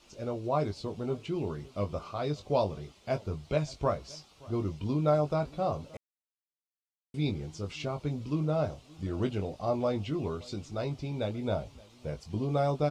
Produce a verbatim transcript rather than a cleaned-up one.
and a wide assortment of jewelry of the highest quality at the best price. Go to Blue Nile dot com. Convenience of shopping Blue Nile, the original online jeweler since nineteen ninety-nine. That's Blue Nile dot com.